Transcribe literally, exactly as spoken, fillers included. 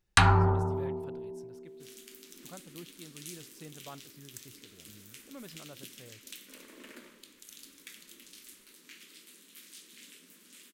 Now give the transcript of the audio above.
sodass die Welten verdreht sind. Das gibt es, du kannst da durchgehen, so jedes zehnte Band ist diese Geschichte drin. Mhm. Immer ein bisschen anders erzählt.